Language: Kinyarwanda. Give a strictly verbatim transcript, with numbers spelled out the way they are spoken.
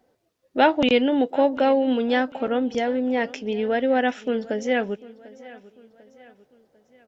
bahuye n'umukobwa w'umunya Colombia w'imyaka ibiri wari warafunzwe azira gucuruza